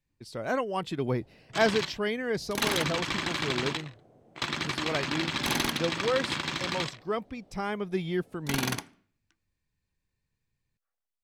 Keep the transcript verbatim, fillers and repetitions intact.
Start. I don't want you to wait. As a trainer, as someone that helps people for a living, this is what I do. The worst and most grumpy time of the year for me